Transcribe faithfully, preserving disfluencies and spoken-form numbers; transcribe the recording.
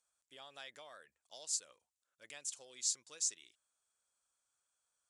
Be on thy guard, also, against holy simplicity.